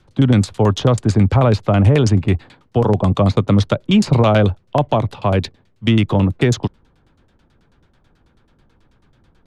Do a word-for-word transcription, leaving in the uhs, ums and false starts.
Students for Justice in Palestine Helsinki porukan kanssa tämmöistä Israel Apartheid-viikon keskustelua.